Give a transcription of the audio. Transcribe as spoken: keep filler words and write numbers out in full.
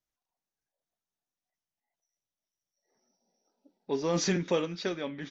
O zaman senin paranı çalıyorum.